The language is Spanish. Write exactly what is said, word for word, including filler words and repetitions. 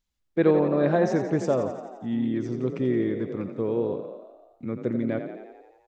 pero no deja de ser pesado y eso es lo que de pronto no termina